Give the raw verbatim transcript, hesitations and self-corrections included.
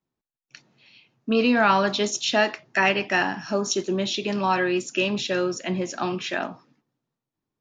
Meteorologist Chuck Gaidica hosted the Michigan Lottery's game shows and his own show.